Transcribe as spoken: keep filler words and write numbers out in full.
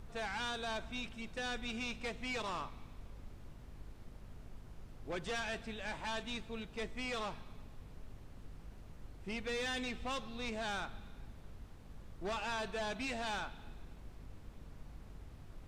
تعالى في كتابه كثيرا، وجاءت الأحاديث الكثيرة في بيان فضلها وآدابها